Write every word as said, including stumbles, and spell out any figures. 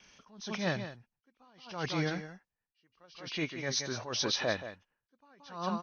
Once again. Goodbye, Star dear. She pressed her cheek against the horse's head. Goodbye, Tom.